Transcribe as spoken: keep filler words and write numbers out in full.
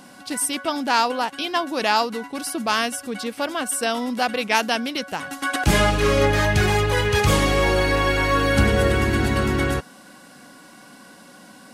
Participam da aula inaugural do curso básico de formação da Brigada Militar.